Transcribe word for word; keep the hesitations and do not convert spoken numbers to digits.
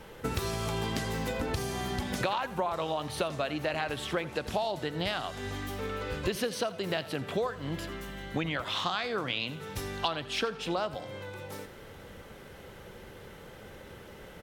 God brought along somebody that had a strength that Paul didn't have. This is something that's important when you're hiring on a church level.